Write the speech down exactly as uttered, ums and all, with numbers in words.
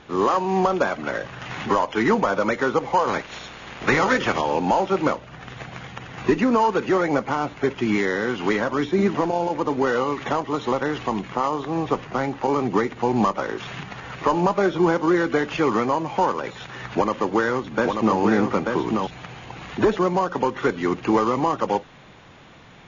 Lum and Abner, brought to you by the makers of Horlicks, the original malted milk. Did you know that during the past fifty years, we have received from all over the world countless letters from thousands of thankful and grateful mothers, from mothers who have reared their children on Horlicks, one of the world's best-known infant foods. This remarkable tribute to a remarkable